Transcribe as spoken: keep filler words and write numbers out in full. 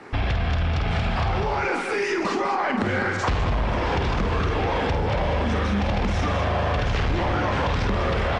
I wanna see you cry, bitch!